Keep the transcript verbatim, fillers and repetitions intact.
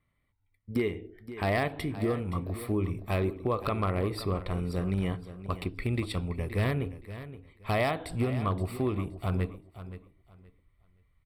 Je, hayati John Magufuli alikuwa kama rais wa Tanzania kwa kipindi cha muda gani? Hayati John Magufuli ame